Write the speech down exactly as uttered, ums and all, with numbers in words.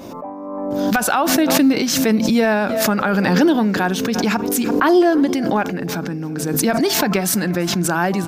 Was auffällt, finde ich, wenn ihr von euren Erinnerungen gerade spricht, ihr habt sie alle mit den Orten in Verbindung gesetzt. Ihr habt nicht vergessen, in welchem Saal diese